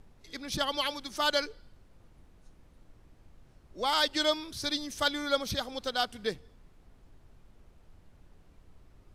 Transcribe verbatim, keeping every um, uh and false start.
ibnu Cheikh Mouhamadou Fadal waajuram Sëriñ Falilu la mu Cheikh Murtada tudde